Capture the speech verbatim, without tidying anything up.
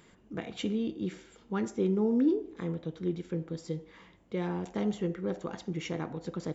but actually if once they know me I'm a totally different person there are times when people have to ask me to shut up also cause I